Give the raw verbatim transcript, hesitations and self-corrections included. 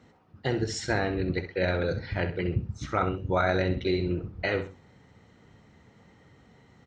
and the sand and the gravel had been flung violently in every